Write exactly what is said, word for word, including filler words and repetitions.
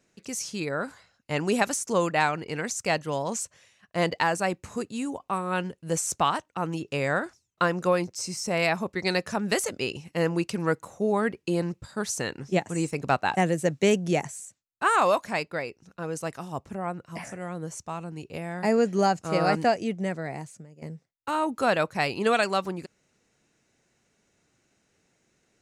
Week is here, and we have a slowdown in our schedules. And as I put you on the spot on the air, I'm going to say, I hope you're going to come visit me and we can record in person. Yes. What do you think about that? That is a big yes. Oh, okay, great. I was like, oh, I'll put her on, I'll put her on the spot on the air. I would love to. Um, I thought you'd never ask, Megan. Oh, good. Okay. You know what I love when you